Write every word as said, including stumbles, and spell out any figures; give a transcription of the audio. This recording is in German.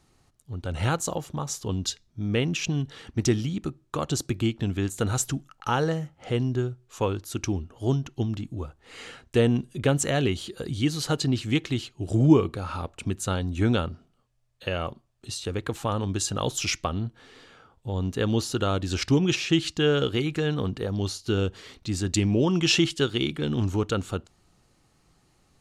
und dein Herz aufmachst und Menschen mit der Liebe Gottes begegnen willst, dann hast du alle Hände voll zu tun, rund um die Uhr. Denn ganz ehrlich, Jesus hatte nicht wirklich Ruhe gehabt mit seinen Jüngern. Er ist ja weggefahren, um ein bisschen auszuspannen. Und er musste da diese Sturmgeschichte regeln und er musste diese Dämonengeschichte regeln und wurde dann ver